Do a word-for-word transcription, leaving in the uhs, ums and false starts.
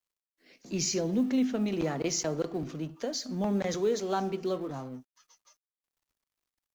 I si el nucli familiar és seu de conflictes, molt més ho és l'àmbit laboral.